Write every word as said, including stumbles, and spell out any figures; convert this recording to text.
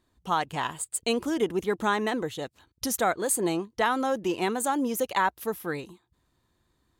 podcasts included with your Prime membership. To start listening, download the Amazon Music app for free.